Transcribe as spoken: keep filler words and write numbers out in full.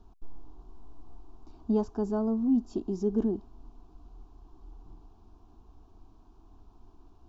я сказала выйти из игры